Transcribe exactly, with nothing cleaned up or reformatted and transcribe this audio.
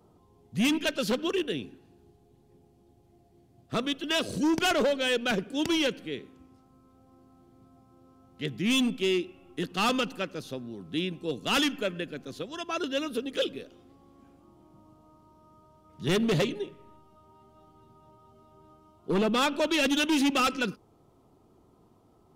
दीन का तसव्वुर ही नहीं। हम इतने खूगर हो गए महकूमियत के कि दीन के इकामत का तसव्वुर, दीन को गालिब करने का तसव्वुर हमारे दिलों से निकल गया, ज़हन में है ही नहीं। उलमा को भी अजनबी सी बात लगती।